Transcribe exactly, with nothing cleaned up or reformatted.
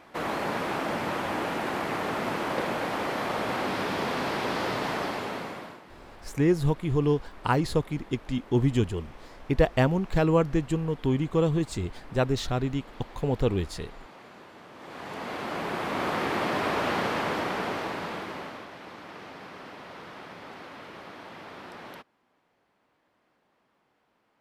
Sledge hockey হল আইস হকির একটি অভিযোজন। এটা এমন খেলোয়াড়দের জন্য তৈরি করা হয়েছে যাদের শারীরিক অক্ষমতা রয়েছে।